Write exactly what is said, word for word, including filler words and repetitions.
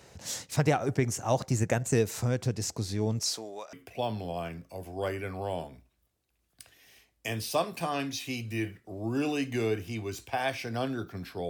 Ich fand ja übrigens auch diese ganze Feuilleton-Diskussion zu plumb line of right and wrong. And sometimes he did really good. He was passion under control.